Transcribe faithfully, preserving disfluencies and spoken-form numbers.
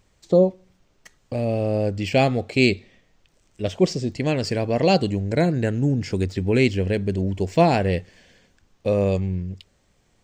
Uh, diciamo che la scorsa settimana si era parlato di un grande annuncio che Triple H avrebbe dovuto fare um,